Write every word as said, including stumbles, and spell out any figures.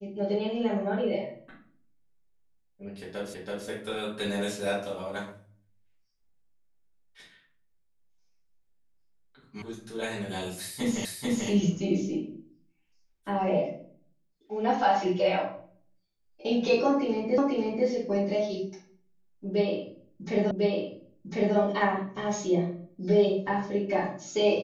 No tenía ni la menor idea. Qué, per- qué perfecto tener ese dato ahora. Cultura general. Sí, sí, sí. A ver, una fácil, creo. ¿En qué continente, continente se encuentra Egipto? B, perdón, B, perdón, A, Asia, B, África, C,